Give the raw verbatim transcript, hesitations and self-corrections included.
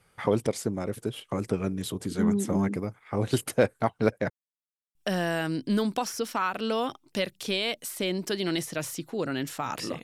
حاولت ارسم ما عرفتش، حاولت اغني صوتي زي ما انت سامعه Mm. كده، حاولت اعمل أي Ehm, non posso farlo perché sento di non essere al sicuro nel farlo. Sì.